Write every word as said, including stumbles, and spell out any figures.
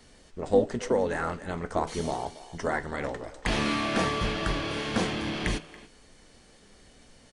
I'm going to hold control down, and I'm going to copy them all and drag them right over.